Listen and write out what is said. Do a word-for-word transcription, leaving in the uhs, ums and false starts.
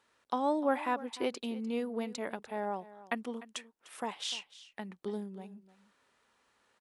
All were habited in new winter apparel and looked fresh and blooming.